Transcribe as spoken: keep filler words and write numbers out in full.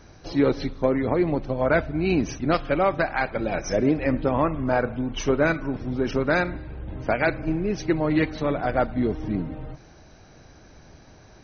سیاسی کاری های متعارف نیست، اینا خلاف عقل است. در این امتحان مردود شدن، رفوزه شدن فقط این نیست که ما یک سال عقب بیفتیم.